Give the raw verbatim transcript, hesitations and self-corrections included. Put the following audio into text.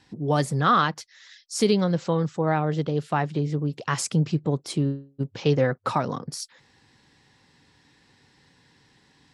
was not sitting on the phone four hours a day, five days a week, asking people to pay their car loans.